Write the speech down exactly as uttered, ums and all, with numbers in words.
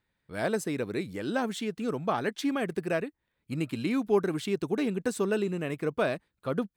வேல செய்றவரு எல்லா விஷயத்தையும் ரொம்ப அலட்சியமா எடுத்துக்கறாரு, இன்னிக்கு லீவ் போடுற விஷயத்த கூட என்கிட்ட சொல்லலைன்னு நினைக்கிறப்ப கடுப்பா